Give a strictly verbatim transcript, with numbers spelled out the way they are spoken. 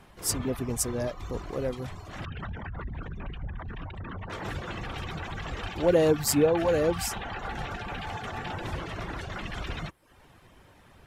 significance of that, but whatever. Whatevs, yo, whatevs.